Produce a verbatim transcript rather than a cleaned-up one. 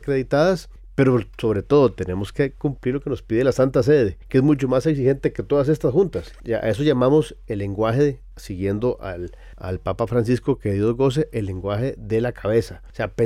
acreditadas, pero sobre todo tenemos que cumplir lo que nos pide la Santa Sede, que es mucho más exigente que todas estas juntas. Ya, a eso llamamos el lenguaje, de, siguiendo al, al Papa Francisco, que Dios goce, el lenguaje de la cabeza. O sea,